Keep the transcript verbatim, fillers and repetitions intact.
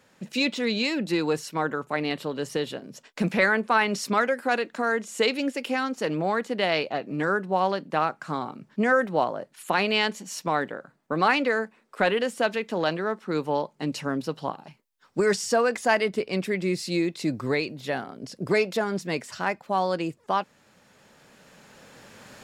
Future you do with smarter financial decisions. Compare and find smarter credit cards, savings accounts, and more today at nerd wallet dot com. NerdWallet. Finance smarter. Reminder, credit is subject to lender approval and terms apply. We're so excited to introduce you to Great Jones. Great Jones makes high-quality, thoughtful